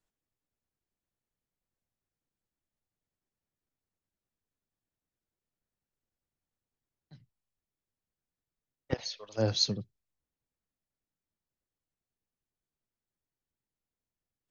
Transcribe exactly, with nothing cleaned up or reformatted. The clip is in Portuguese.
É absurdo, é absurdo.